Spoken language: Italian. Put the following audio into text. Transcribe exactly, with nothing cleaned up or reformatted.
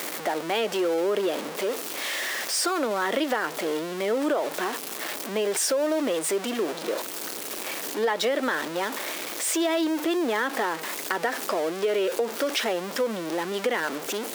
dal Medio Oriente sono arrivate in Europa nel solo mese di luglio. La Germania si è impegnata ad accogliere ottocentomila migranti